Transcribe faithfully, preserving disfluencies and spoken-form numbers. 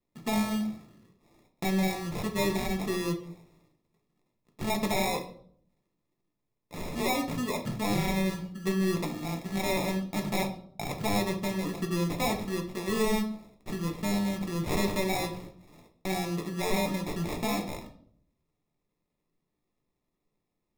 then, and then she goes on to talk about how to apply the movement, and how to apply the thing that you should do in class to your career, to your family, to your social life, and why it makes you sense.